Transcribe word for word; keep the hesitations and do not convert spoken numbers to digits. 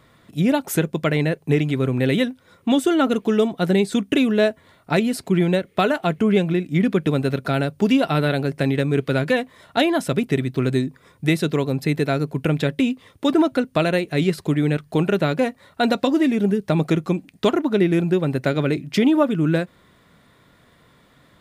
Iraq சிறப்பு படையினர் நெருங்கி வரும் நிலையில் மொசூல் நகருக்குள்ளும் அதனை சுற்றியுள்ள ஐ எஸ் குழுவினர் பல அட்டூழியங்களில் ஈடுபட்டு வந்ததற்கான புதிய ஆதாரங்கள் தன்னிடம் இருப்பதாக ஐநா சபை தெரிவித்துள்ளது. தேச துரோகம் செய்ததாக குற்றம் சாட்டி பொதுமக்கள் பலரை ஐ எஸ் குழுவினர் கொன்றதாக அந்த பகுதியில் இருந்து தமக்கு இருக்கும் தொடர்புகளிலிருந்து வந்த தகவலை ஜெனீவாவில் உள்ள